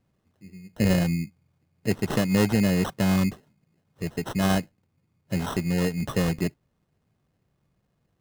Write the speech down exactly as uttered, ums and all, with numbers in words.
Um, if it's something urgent, I respond. If it's not, I just ignore it and say I get